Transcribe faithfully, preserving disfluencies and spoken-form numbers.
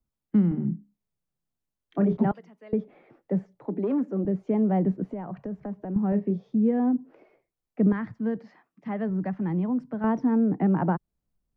Mhm. Und ich glaube Okay. tatsächlich, das Problem ist so ein bisschen, weil das ist ja auch das, was dann häufig hier gemacht wird, teilweise sogar von Ernährungsberatern, ähm, aber